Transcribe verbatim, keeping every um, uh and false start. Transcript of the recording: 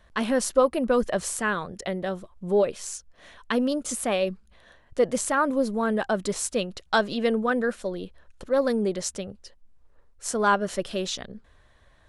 I have spoken both of sound and of voice. I mean to say that the sound was one of distinct, of even wonderfully, thrillingly distinct syllabification.